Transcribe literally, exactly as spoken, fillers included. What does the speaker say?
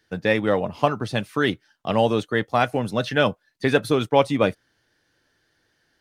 the day. We are one hundred percent free on all those great platforms. And let you know, today's episode is brought to you by